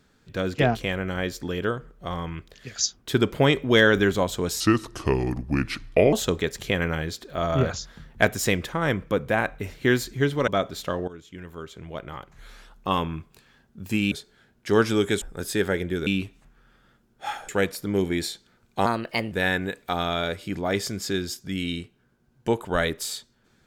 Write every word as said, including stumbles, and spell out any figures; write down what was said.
does get yeah. canonized later. Um, yes. To the point where there's also a Sith code, which also gets canonized uh, yes. at the same time. But that here's here's what about the Star Wars universe and whatnot. Um, the George Lucas. Let's see if I can do this. He writes the movies, um, um and then uh, he licenses the book rights